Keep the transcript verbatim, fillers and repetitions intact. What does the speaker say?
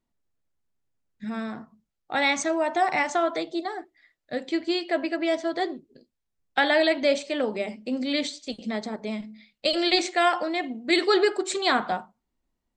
हाँ। और ऐसा हुआ था, ऐसा होता है कि ना, अ, क्योंकि कभी कभी ऐसा होता है, अलग अलग देश के लोग हैं, इंग्लिश सीखना चाहते हैं, इंग्लिश का उन्हें बिल्कुल भी कुछ नहीं आता,